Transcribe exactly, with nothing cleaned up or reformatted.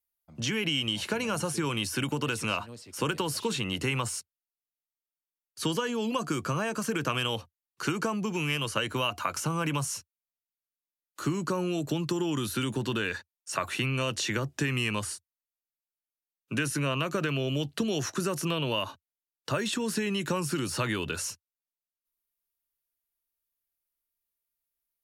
ジュエリーに光が差すようにすることですが、それと少し似ています。素材をうまく輝かせるための空間部分への細工はたくさんあります。空間をコントロールすることで作品が違って見えます。ですが中でも最も複雑なのは対称性に関する作業です。